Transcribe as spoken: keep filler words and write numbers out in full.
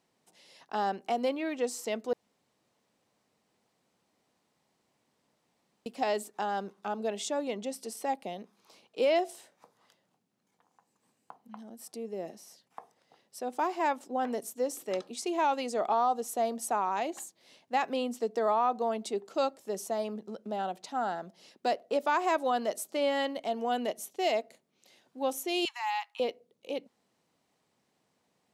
Um, and then you're just simply, because um, I'm going to show you in just a second, if, now let's do this. So if I have one that's this thick, you see how these are all the same size? That means that they're all going to cook the same amount of time. But if I have one that's thin and one that's thick, we'll see that it, it